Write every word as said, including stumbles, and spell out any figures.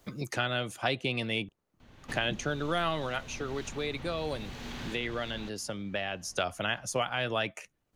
kind of hiking, and they kind of turned around. We're not sure which way to go, and they run into some bad stuff. And I, so I, I like